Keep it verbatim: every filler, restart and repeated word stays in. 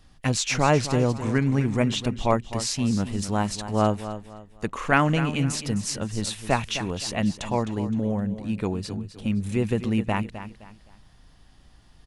As Trysdale grimly wrenched apart the seam of his last glove, the crowning instance of his fatuous and tardily mourned egoism came vividly back.